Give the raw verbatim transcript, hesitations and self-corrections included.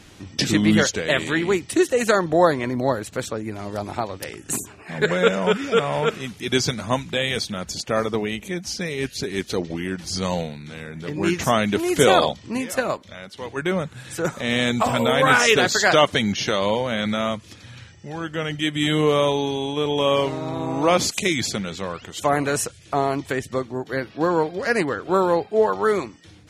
You should be here every week. Tuesdays aren't boring anymore, especially, you know, around the holidays. Well, you know, it, it isn't hump day. It's not the start of the week. It's a, it's a, it's a weird zone there that it we're needs, trying to needs fill. Help. Needs yeah, help. That's what we're doing. So, and tonight right, it's the stuffing show, and uh, we're going to give you a little uh, Russ Case and his orchestra. Find us on Facebook. We're, we're, we're anywhere. Rural War Room.